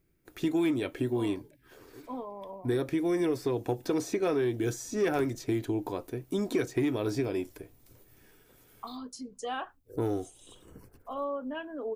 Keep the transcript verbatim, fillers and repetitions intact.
피고인이야, 피고인. 어. 어. 내가 피고인으로서 법정 시간을 몇 시에 하는 게 제일 좋을 것 같아? 인기가 제일 많은 시간이 있대. 아, 진짜? 어. 어, 나는